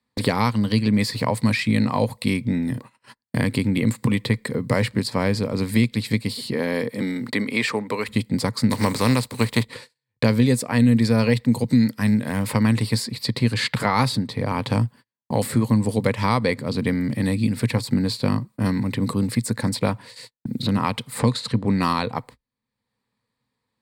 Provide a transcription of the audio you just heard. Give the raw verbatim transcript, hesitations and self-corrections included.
Jahren regelmäßig aufmarschieren, auch gegen, äh, gegen die Impfpolitik äh, beispielsweise, also wirklich, wirklich äh, im dem eh schon berüchtigten Sachsen nochmal besonders berüchtigt. Da will jetzt eine dieser rechten Gruppen ein äh, vermeintliches, ich zitiere, Straßentheater aufführen, wo Robert Habeck, also dem Energie- und Wirtschaftsminister ähm, und dem grünen Vizekanzler, so eine Art Volkstribunal ab